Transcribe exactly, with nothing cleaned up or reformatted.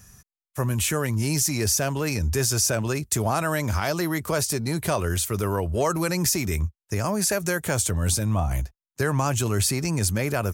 From ensuring easy assembly and disassembly to honoring highly requested new colors for their award-winning seating, they always have their customers in mind. Their modular seating is made out of